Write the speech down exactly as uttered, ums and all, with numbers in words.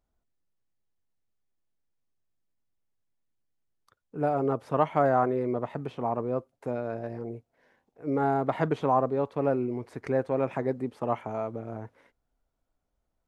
لا انا بصراحة يعني ما بحبش العربيات، آه، يعني ما بحبش العربيات ولا الموتوسيكلات ولا الحاجات دي بصراحة.